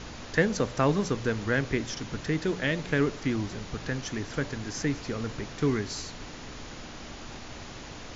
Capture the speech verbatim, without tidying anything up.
Tens of thousands of them rampage to potato and carrot fields and potentially threaten the safety of Olympic tourists.